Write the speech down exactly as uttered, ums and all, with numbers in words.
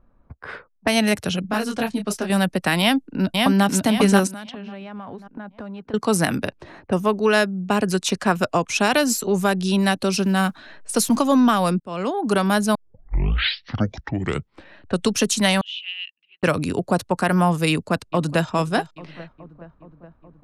Panie redaktorze, bardzo trafnie postawione pytanie. On na wstępie zaznaczy, że jama ustna to nie tylko zęby. To w ogóle bardzo ciekawy obszar z uwagi na to, że na stosunkowo małym polu gromadzą struktury. To tu przecinają się dwie drogi, układ pokarmowy i układ oddechowy.